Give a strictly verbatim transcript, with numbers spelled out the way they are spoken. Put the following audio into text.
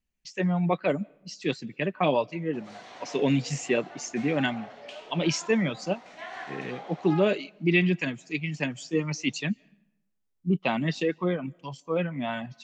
İstemiyor mu bakarım. İstiyorsa bir kere kahvaltıyı veririm yani. Asıl onun hissiyat istediği önemli. Ama istemiyorsa e, okulda birinci teneffüste, ikinci teneffüste yemesi için bir tane şey koyarım, tost koyarım yani.